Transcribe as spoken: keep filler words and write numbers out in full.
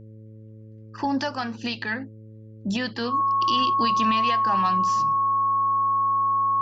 junto con Flickr, YouTube y Wikimedia Commons.